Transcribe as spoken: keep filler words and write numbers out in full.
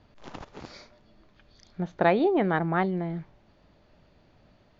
Настроение нормальное.